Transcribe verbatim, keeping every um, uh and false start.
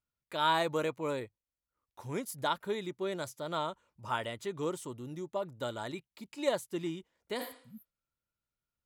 काय बरें पळय! खंयच दाखय लिपय नासतना भाड्याचें घर सोदून दिवपाक दलाली कितली आसतली तें